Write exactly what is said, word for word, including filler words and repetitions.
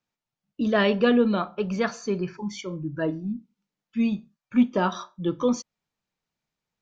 Il a également exercé les fonctions de bailli, puis plus tard de conseiller.